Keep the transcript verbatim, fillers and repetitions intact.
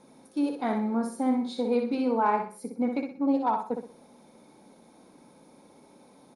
He and Mohsen Shaibi lagged significantly off the